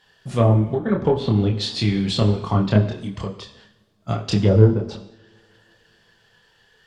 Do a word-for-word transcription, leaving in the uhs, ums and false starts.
Um, we're going to post some links to some of the content that you put uh, together that's